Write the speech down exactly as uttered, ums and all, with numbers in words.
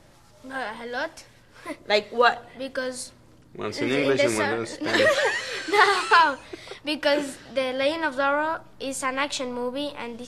Uh, a lot. Like what? Because... Once in English and one in Spanish. No, because The Legend of Zorro is an action movie and